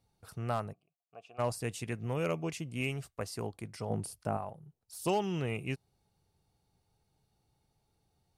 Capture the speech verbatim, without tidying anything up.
на ноги. Начинался очередной рабочий день в поселке Джонстаун. Сонные и